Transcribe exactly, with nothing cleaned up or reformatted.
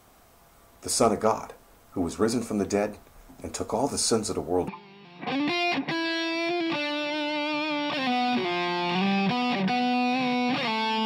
the Son of God, who was risen from the dead and took all the sins of the world.